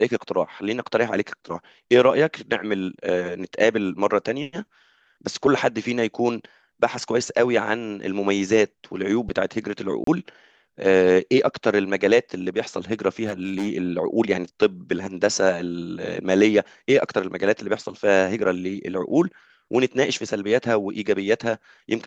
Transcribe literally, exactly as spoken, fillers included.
ليك اقتراح، خليني اقترح عليك اقتراح. ايه رأيك نعمل آه نتقابل مرة تانية، بس كل حد فينا يكون بحث كويس قوي عن المميزات والعيوب بتاعت هجرة العقول. آه ايه اكتر المجالات اللي بيحصل هجرة فيها للعقول، يعني الطب، الهندسة، المالية، ايه اكتر المجالات اللي بيحصل فيها هجرة للعقول، ونتناقش في سلبياتها وايجابياتها. يمكن